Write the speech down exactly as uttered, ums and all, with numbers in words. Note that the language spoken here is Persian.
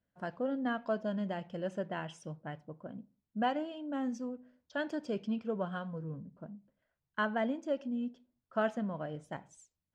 تفکر نقادانه در کلاس درس صحبت بکنیم. برای این منظور چند تا تکنیک رو با هم مرور میکنیم. اولین تکنیک کارت مقایسه است.